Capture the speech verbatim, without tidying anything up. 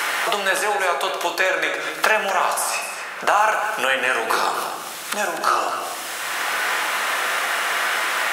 Dumnezeului Atotputernic, tremurați. Dar noi ne rugăm. Ne rugăm.